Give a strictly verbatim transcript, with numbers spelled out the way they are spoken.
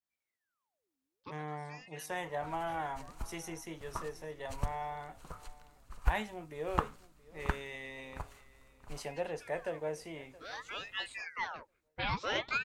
Mm, esa se llama. Sí, sí, sí, yo sé, se llama. Ay, se me olvidó. Eh, misión de rescate, algo así.